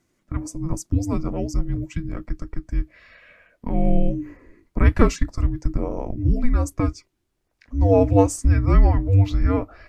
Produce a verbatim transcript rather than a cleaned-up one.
treba sa teda spoznať a naozaj vylúčiť nejaké také tie o, prekážky, ktoré by teda mohli nastať. No a vlastne zaujímavé bolo, že ja